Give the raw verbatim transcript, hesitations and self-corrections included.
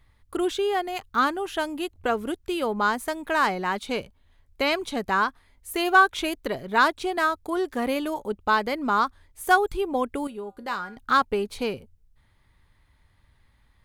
કૃષિ અને આનુષંગિક પ્રવૃત્તિઓમાં સંકળાયેલા છે, તેમ છતાં સેવા ક્ષેત્ર રાજ્યના કુલ ઘરેલુ ઉત્પાદનમાં સૌથી મોટું યોગદાન આપે છે.